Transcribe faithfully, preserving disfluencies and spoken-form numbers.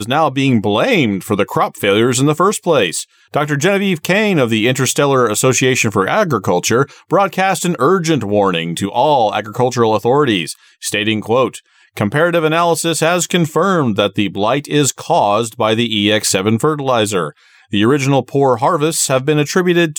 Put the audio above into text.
is now being blamed for the crop failures in the first place. Doctor Genevieve Kane of the Interstellar Association for Agriculture broadcast an urgent warning to all agricultural authorities, stating, quote, "Comparative analysis has confirmed that the blight is caused by the E X seven fertilizer. The original poor harvests have been attributed